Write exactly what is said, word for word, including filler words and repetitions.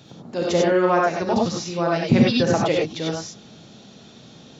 the general ones like the more specific one like you can meet the subject teachers